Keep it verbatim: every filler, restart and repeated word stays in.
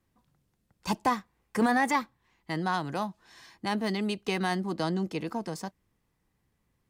됐다. 그만하자. 라는 마음으로 남편을 밉게만 보던 눈길을 걷어서